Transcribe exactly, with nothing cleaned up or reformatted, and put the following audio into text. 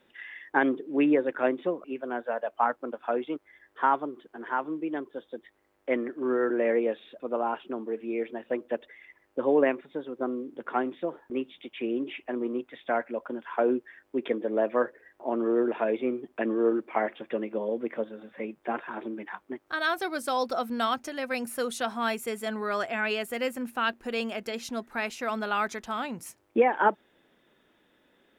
And we as a council, even as a Department of Housing, haven't and haven't been interested in rural areas for the last number of years. And I think that the whole emphasis within the council needs to change, and we need to start looking at how we can deliver on rural housing in rural parts of Donegal, because, as I say, that hasn't been happening. And as a result of not delivering social houses in rural areas, it is in fact putting additional pressure on the larger towns. Yeah, absolutely.